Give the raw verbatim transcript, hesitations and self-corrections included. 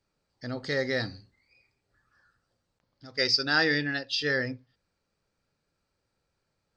and OK again. Okay, so now your internet's sharing.